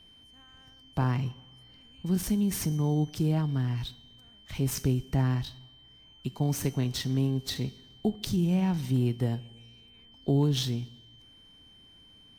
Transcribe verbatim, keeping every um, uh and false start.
Pai, você me ensinou o que é amar, respeitar e, consequentemente, o que é a vida. Hoje,